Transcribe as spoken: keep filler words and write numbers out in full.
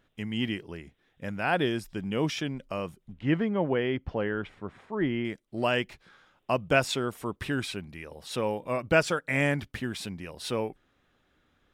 immediately, and that is the notion of giving away players for free, like a Boeser for Pearson deal. So uh, Boeser and Pearson deal. So